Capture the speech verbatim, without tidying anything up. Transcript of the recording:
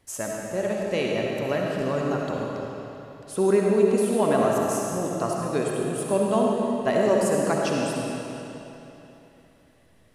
Terve teille, olen Hiloinaton. Suurin huitti suomalaisessa muuttaa nykyistä uskonnon tai eloksen katsomusta.